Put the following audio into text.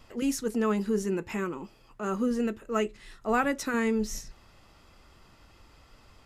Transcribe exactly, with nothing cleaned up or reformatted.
at least with knowing who's in the panel, uh, who's in the, like, a lot of times